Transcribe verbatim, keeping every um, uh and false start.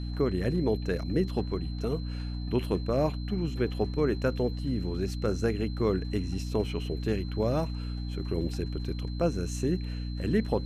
agricole et alimentaire métropolitain. D'autre part, Toulouse Métropole est attentive aux espaces agricoles existants sur son territoire, ce que l'on ne sait peut-être pas assez. Elle les protège.